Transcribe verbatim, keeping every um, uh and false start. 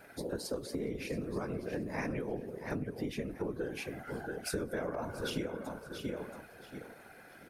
Association runs an annual competition for the Silvera Shield.